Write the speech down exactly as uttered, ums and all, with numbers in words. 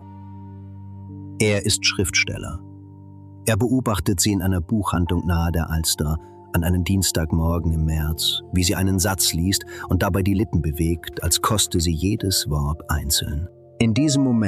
Er ist Schriftsteller. Er beobachtet sie in einer Buchhandlung nahe der Alster, an einem Dienstagmorgen im März, wie sie einen Satz liest und dabei die Lippen bewegt, als koste sie jedes Wort einzeln. In diesem Moment